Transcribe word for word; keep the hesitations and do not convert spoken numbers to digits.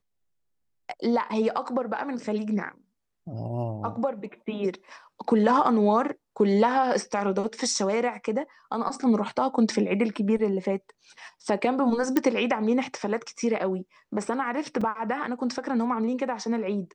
لا هي اكبر بقى من خليج نعمة، اه. اكبر بكتير. كلها انوار، كلها استعراضات في الشوارع كده. انا اصلا روحتها كنت في العيد الكبير اللي فات، فكان بمناسبة العيد عاملين احتفالات كتيرة قوي. بس انا عرفت بعدها، انا كنت فاكرة ان هم عاملين كده عشان العيد،